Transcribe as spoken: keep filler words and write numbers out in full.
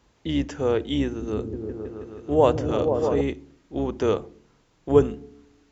it is what he would win